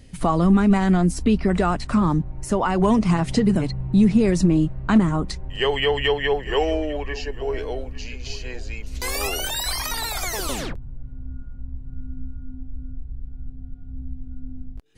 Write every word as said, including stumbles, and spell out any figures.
Follow my man on Spreaker dot com, so I won't have to do that. You hears me? I'm out. Yo, yo, yo, yo, yo, this your boy O G Shizzy.